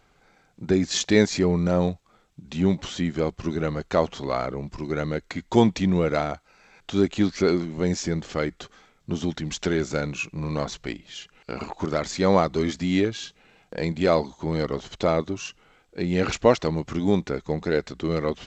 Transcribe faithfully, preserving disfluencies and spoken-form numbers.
da existência ou não de um possível programa cautelar, um programa que continuará tudo aquilo que vem sendo feito nos últimos três anos no nosso país. Recordar-se-ão há dois dias, em diálogo com eurodeputados, e em resposta a uma pergunta concreta do eurodeputado